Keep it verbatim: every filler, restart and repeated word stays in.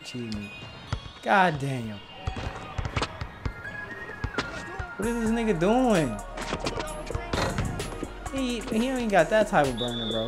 cheating. God damn. What is this nigga doing? He, he ain't got that type of burner, bro.